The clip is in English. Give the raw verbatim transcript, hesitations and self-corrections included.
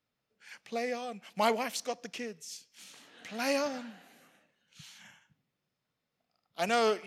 Play on. My wife's got the kids. Play on. I know